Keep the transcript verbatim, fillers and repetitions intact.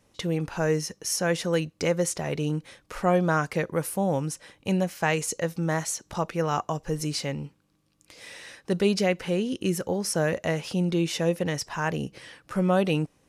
to impose socially devastating pro-market reforms in the face of mass popular opposition. The B J P is also a Hindu chauvinist party promoting